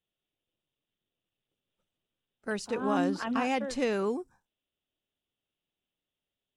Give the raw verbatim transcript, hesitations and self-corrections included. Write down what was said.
First it um, was. I had sure. two.